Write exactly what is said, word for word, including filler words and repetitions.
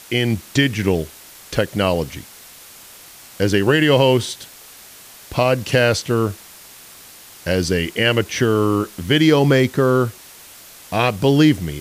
in digital technology. As a radio host, podcaster, as a amateur video maker, uh, believe me,